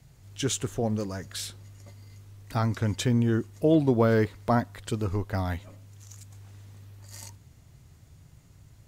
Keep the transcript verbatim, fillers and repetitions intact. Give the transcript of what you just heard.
just to form the legs, and continue all the way back to the hook eye.